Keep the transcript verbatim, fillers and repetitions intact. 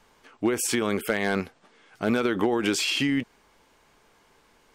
with ceiling fan. Another gorgeous, huge